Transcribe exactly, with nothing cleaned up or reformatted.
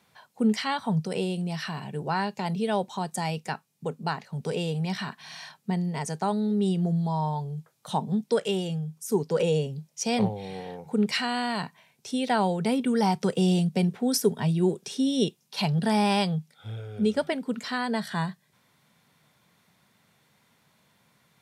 คุณค่าของตัวเองเนี่ยค่ะหรือว่าการที่เราพอใจกับบทบาทของตัวเองเนี่ยค่ะมันอาจจะต้องมีมุมมองของตัวเองสู่ตัวเองเช่นคุณค่าที่เราได้ดูแลตัวเองเป็นผู้สูงอายุที่แข็งแรงนี่ก็เป็นคุณค่านะคะ